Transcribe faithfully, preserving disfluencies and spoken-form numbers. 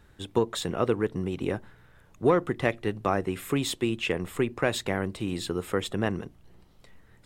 books, and other written media were protected by the free speech and free press guarantees of the First Amendment.